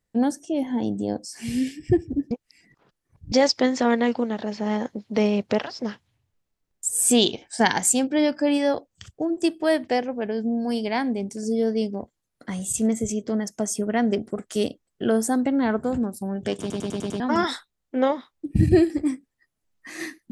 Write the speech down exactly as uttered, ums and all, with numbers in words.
Unos que, ay Dios. ¿Ya has pensado en alguna raza de perros? No. Sí, o sea, siempre yo he querido un tipo de perro, pero es muy grande. Entonces yo digo, ay, sí necesito un espacio grande porque los San Bernardos no son muy pequeños, Ah, digamos. no.